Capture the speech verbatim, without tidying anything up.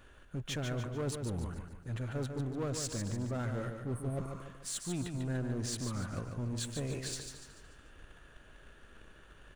Her child was born, and her husband was standing by her with a sweet manly smile on his face.